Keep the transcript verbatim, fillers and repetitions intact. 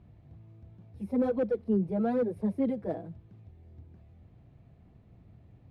貴様ごときに邪魔などさせるか。